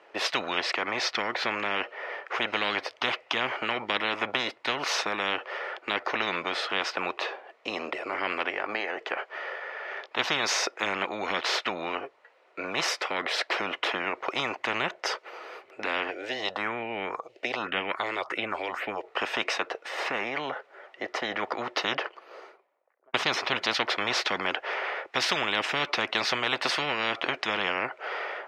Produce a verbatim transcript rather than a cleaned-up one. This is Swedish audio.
historiska misstag som när skivbolaget Decca nobbade The Beatles eller när Columbus reste mot Indien och hamnade i Amerika. Det finns en oerhört stor misstagskultur på internet där video, bilder och annat innehåll får prefixet fail i tid och otid. Det finns naturligtvis också misstag med personliga förtecken som är lite svårare att utvärdera.